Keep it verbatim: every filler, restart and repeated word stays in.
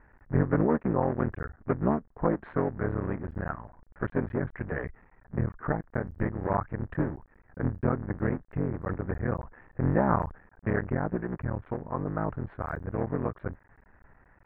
They have been working all winter, but not quite so busily as now, for since yesterday they have cracked that big rock in two, and dug the great cave under the hill, and now they are gathered in council on the mountainside that overlooks it.